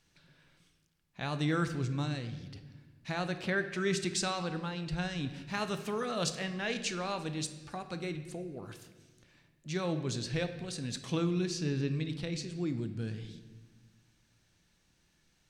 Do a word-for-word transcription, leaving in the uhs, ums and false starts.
How the earth was made, how the characteristics of it are maintained, how the thrust and nature of it is propagated forth. Job was as helpless and as clueless as in many cases we would be.